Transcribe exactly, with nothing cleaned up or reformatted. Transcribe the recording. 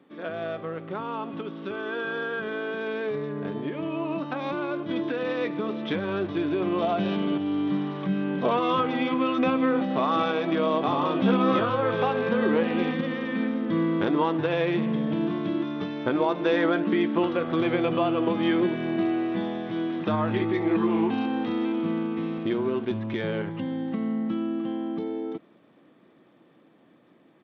Ever come to stay, and you have to take those chances in life, or you will never find your answer, your answer race. And one day, and one day when people that live in the bottom of you start hitting the roof, you will be scared.